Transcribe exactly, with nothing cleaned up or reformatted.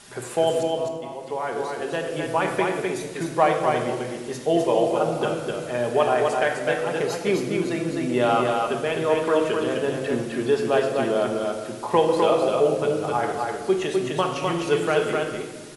perform the drivers, and then if my finger is too bright, maybe it's over or under uh, what I expect, then I can still using the, uh, the manual operation and then to, to this light to, uh, to close or open the iris, which is much user friendly.